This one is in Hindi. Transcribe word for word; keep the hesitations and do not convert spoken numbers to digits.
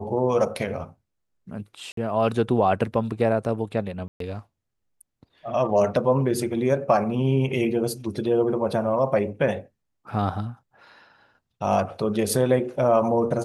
को रखेगा। अच्छा, और जो तू वाटर पंप कह रहा था वो क्या लेना पड़ेगा? वाटर पंप बेसिकली यार पानी एक जगह से दूसरी जगह पे तो पहुंचाना होगा पाइप पे। हाँ हाँ। हाँ तो जैसे लाइक मोटर